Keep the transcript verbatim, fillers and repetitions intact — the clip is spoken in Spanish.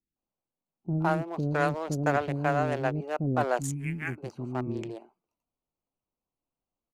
Ha Mm, okey, demostrado estar sobre todo alejada de la vida palaciega de su familia.